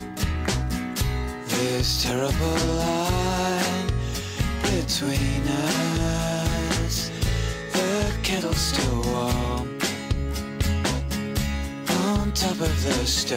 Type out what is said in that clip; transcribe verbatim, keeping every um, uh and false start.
This terrible line between us, the kettle's still warm on top of the stove.